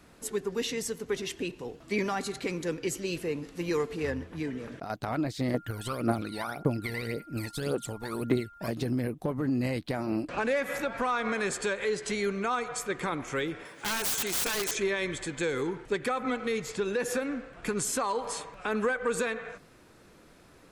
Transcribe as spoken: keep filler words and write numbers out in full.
With the wishes of the British people, the United Kingdom is leaving the European Union. And if the Prime Minister is to unite the country, as she says she aims to do, the government needs to listen, consult and represent